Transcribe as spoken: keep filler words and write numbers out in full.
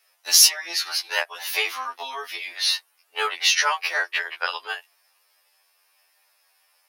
The series was met with favorable reviews, noting strong character development.